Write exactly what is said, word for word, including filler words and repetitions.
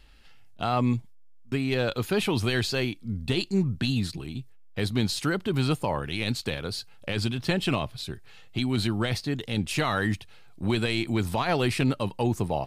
Um, the uh, officials there say Dayton Beasley has been stripped of his authority and status as a detention officer. He was arrested and charged with a with violation of oath of office.